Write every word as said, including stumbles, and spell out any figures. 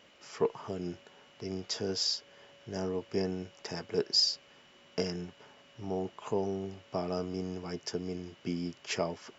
Flonase Linctus Neurobion Tablets and Mecobalamin Vitamin B twelve